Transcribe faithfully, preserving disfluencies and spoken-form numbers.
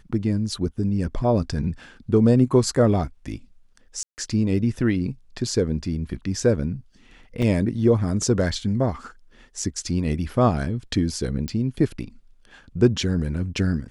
begins with the Neapolitan Domenico Scarlatti, sixteen eighty-three to seventeen fifty-seven, and Johann Sebastian Bach, sixteen eighty-five to seventeen fifty, the German of Germans.